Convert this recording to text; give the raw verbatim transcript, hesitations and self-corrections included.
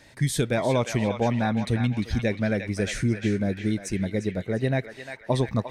küszöbe alacsonyabb annál, mint hogy mindig hideg, melegvizes fürdő, meg vé cé, meg egyebek legyenek, azoknak